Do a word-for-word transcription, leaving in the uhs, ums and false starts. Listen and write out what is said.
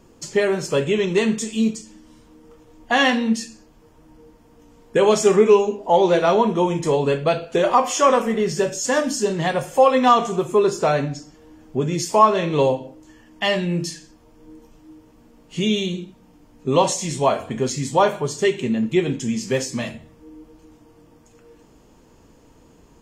parents by giving them to eat. And there was a riddle, all that. I won't go into all that. But the upshot of it is that Samson had a falling out with the Philistines, with his father-in-law. And he lost his wife because his wife was taken and given to his best man.